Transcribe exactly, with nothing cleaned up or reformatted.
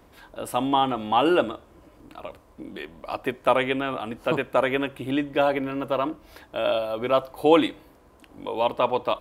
සම්මාන මල්ලම අර අතිත් අරගෙන අනිත් අතිත් අරගෙන කිහිලිත් ගහගෙන යන තරම් විරාට් කොහ්ලි වාර්තාපොත